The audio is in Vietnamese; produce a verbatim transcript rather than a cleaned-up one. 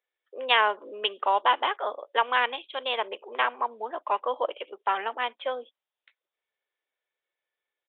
Nhà mình có bà bác ở Long An ấy, cho nên là mình cũng đang mong muốn là có cơ hội để được vào Long An chơi.